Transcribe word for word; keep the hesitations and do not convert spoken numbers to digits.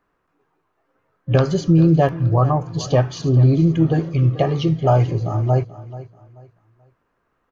Does this mean that one of the steps leading to the intelligent life is unlikely?